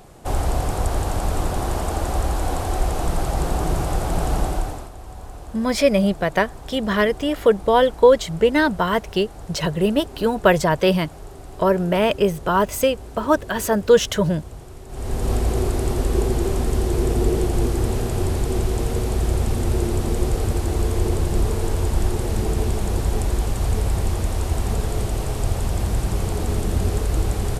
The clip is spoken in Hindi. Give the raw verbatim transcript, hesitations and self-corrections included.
मुझे नहीं पता कि भारतीय फुटबॉल कोच बिना बात के झगड़े में क्यों पड़ जाते हैं और मैं इस बात से बहुत असंतुष्ट हूँ।